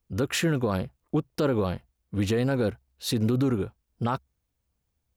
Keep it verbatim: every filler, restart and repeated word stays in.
दक्षिण गोंय, उत्तर गोंय, विजयनगर, सिंधुदुर्ग, नाग